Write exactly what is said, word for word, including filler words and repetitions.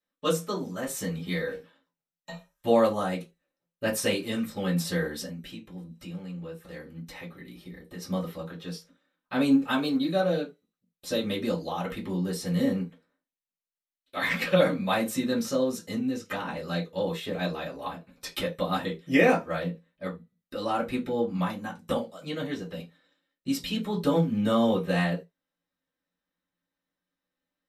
What's the lesson here for, like, let's say influencers and people dealing with their integrity here? This motherfucker just, I mean, I mean, you gotta say maybe a lot of people who listen in are, might see themselves in this guy. Like, oh shit, I lie a lot to get by. Yeah. Right? Or a lot of people might not, don't, you know, here's the thing. These people don't know that